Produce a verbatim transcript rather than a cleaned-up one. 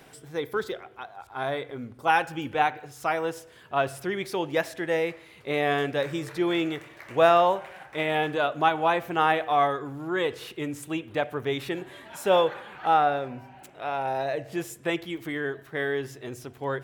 say first, I, I am glad to be back. Silas uh, is three weeks old yesterday, and uh, he's doing well. And uh, my wife and I are rich in sleep deprivation. So um, uh, just thank you for your prayers and support.